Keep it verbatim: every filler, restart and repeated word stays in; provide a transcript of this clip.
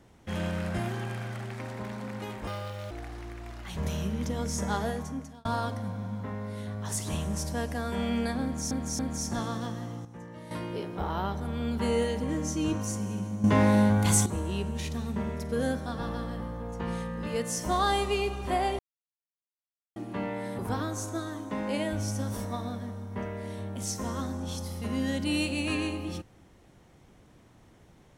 Ein Bild aus alten Tagen, aus längst vergangener Zeit. Wir waren wilde siebzehn, das Leben stand bereit. Wir zwei wie Pech, du warst mein erster Freund. Es war nicht für die Ewigkeit.